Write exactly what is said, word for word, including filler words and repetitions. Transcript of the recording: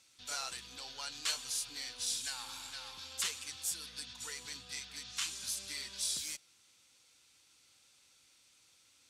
About it, no, I never snitch. Nah, take it to the grave and dig a deeper stitch. Yeah.